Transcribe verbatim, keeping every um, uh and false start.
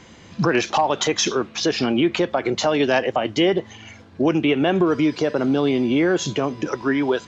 British politics or position on UKIP. I can tell you that if I did, wouldn't be a member of UKIP in a million years. Don't agree with